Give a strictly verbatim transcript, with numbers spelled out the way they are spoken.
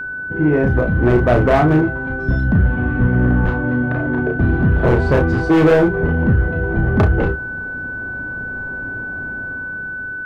P S made by Garmin. So set to zero.